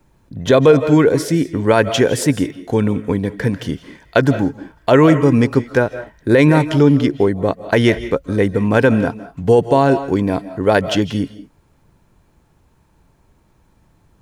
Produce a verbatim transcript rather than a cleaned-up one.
ꯖꯕꯜꯄꯨꯔ ꯑꯁꯤ ꯔꯥꯖ꯭ꯌ ꯑꯁꯤꯒꯤ ꯀꯣꯅꯨꯡ ꯑꯣꯏꯅ ꯈꯟꯈꯤ꯫ ꯑꯗꯨꯕꯨ ꯑꯔꯣꯏꯕ ꯃꯤꯀꯨꯞꯇ ꯂꯩꯉꯥꯛꯂꯣꯟꯒꯤ ꯑꯣꯏꯕ ꯑꯌꯦꯠꯄ ꯂꯩꯕ ꯃꯔꯝꯅ ꯚꯣꯄꯥꯜ ꯑꯣꯏꯅ ꯔꯥꯖ꯭ꯌꯒꯤ